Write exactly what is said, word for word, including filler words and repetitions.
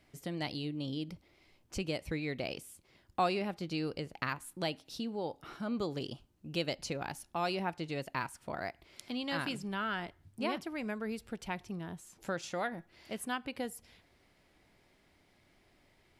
wisdom that you need to get through your days. All you have to do is ask. Like, he will humbly give it to us. All you have to do is ask for it. And you know, um, if he's not, yeah. you have to remember he's protecting us. For sure. It's not because